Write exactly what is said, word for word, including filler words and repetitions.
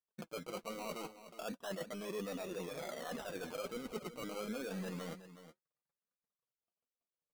ada penurunan harga, ada harga turun, penurunan dan